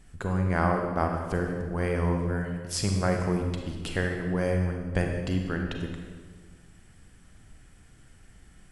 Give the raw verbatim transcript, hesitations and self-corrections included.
Going out about a third of the way over, it seemed likely to be carried away when it bent deeper into the